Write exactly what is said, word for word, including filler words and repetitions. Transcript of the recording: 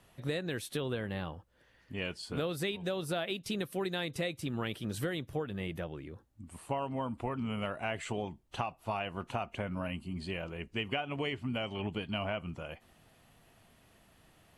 then, they're still there now. Yeah, it's uh, those eight, those uh, eighteen to forty-nine tag team rankings very important in A E W. Far more important than their actual top five or top ten rankings. Yeah, they've they've gotten away from that a little bit now, haven't they?